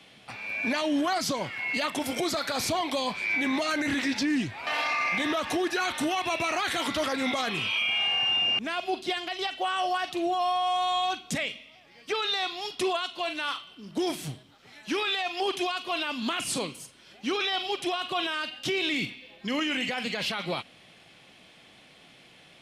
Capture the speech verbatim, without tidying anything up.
na uwezo ya kufukuza Kasongo ni Mani Rigiji. Nimekuja kuomba baraka kutoka nyumbani. Na mkiangalia kwa hao watu wote, yule mtu wako na nguvu, yule mtu wako na muscles, yule mtu wako na akili ni huyu Rigathi Gachagua.